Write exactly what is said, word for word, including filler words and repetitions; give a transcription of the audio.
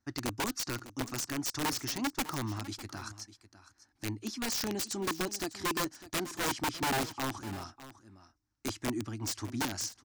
Heute Geburtstag und was ganz Tolles geschenkt bekommen, habe ich gedacht. Wenn ich was Schönes zum Geburtstag kriege, dann freue ich mich nämlich auch immer. Ich bin übrigens Tobias.